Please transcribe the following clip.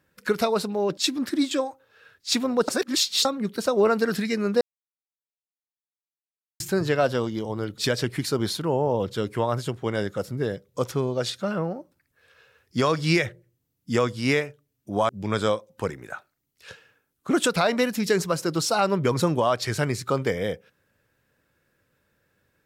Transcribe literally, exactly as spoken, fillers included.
그렇다고 해서 뭐 집은 드리죠. 집은 뭐 삼, 육 대 사 원하는 대로 드리겠는데 리스트는 제가 저기 오늘 지하철 퀵 서비스로 저 교황한테 좀 보내야 될 것 같은데 어떻게 가실까요? 여기에 여기에 와 무너져 버립니다. 그렇죠. 다인베르트 입장에서 봤을 때도 쌓아놓은 명성과 재산이 있을 건데